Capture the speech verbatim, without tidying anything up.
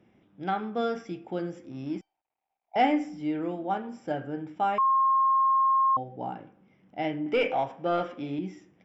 Number sequence is S zero one seven five four Y and date of birth is